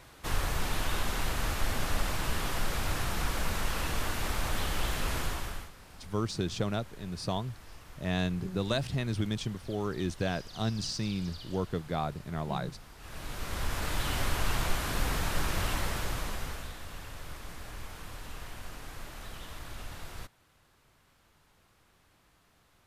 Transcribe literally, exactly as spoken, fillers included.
Verse has shown up in the song, and the left hand, as we mentioned before, is that unseen work of God in our lives.